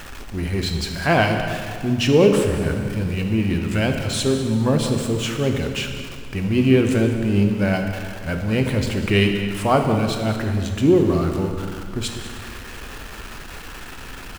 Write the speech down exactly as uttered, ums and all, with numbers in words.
We hasten to add, enjoyed for him in the immediate event a certain merciful shrinkage, the immediate event being that at Lancaster Gate, five minutes after his due arrival,